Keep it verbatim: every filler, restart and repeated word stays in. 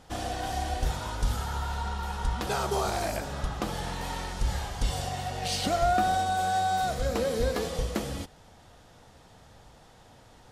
Namwe.